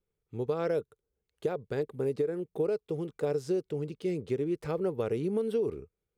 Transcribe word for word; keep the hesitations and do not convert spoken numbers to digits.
مبارک! کیٛاہ بینک منیجرن کوٚرا تہنٛد قرضہٕ تہنٛدِ کٮ۪نٛہہ گروی تھاونہٕ ورٲیی منظور؟